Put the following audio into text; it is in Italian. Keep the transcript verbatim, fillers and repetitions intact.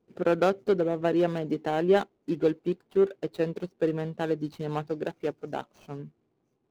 Prodotto da Bavaria Media Italia, Eagle Picture e Centro Sperimentale di Cinematografia Production.